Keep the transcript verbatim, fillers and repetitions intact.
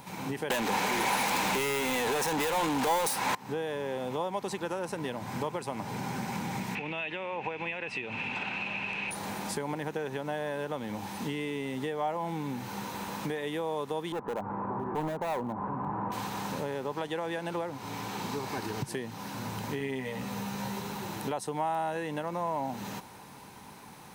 diferentes. Y descendieron dos, de, dos motocicletas descendieron, dos personas. Uno de ellos fue muy agresivo, según manifestaciones de lo mismo. Y llevaron de ellos dos billeteras, una de cada uno. Eh, dos playeros había en el lugar. Dos playeros. Sí. Y la suma de dinero no...